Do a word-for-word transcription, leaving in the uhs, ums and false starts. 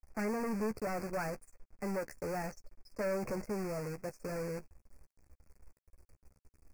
Finally boots out the whites and mix the rest, stirring continually but slowly.